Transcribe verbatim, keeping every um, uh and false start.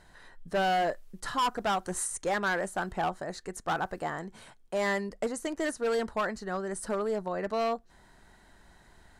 the talk about the scam artists on Palefish gets brought up again. And I just think that it's really important to know that it's totally avoidable.